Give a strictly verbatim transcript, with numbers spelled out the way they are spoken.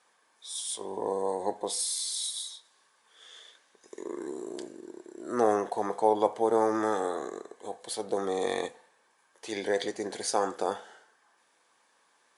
Så hoppas någon kommer kolla på dem. Jag hoppas att de är tillräckligt intressanta.